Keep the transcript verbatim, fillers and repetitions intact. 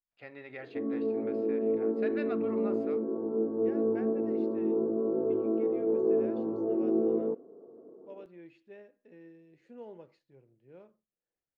kendini gerçekleştirmesi filan. Sende ne durum nasıl? Yani bende de işte bir gün geliyor mesela şimdi sınava hazırlanan, baba diyor işte eee, şunu olmak istiyorum diyor.